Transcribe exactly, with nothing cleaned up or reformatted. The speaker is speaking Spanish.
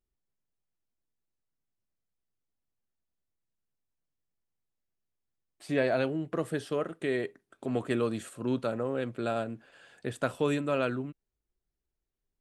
Sí, hay algún profesor que como que lo disfruta, ¿no? En plan, está jodiendo al alumno.